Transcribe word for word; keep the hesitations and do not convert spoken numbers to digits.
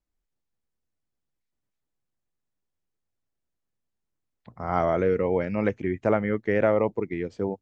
Ah, vale, bro. Bueno, le escribiste al amigo que era, bro, porque yo sé,